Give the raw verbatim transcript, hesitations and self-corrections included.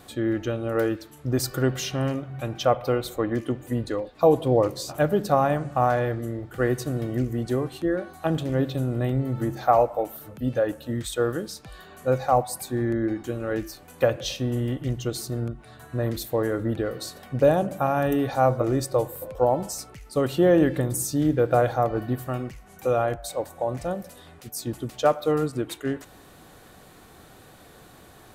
to generate description and chapters for YouTube video. How it works. Every time I'm creating a new video here, I'm generating a name with help of vidIQ service that helps to generate catchy, interesting names for your videos. Then I have a list of prompts. So here you can see that I have a different types of content. It's YouTube chapters, description,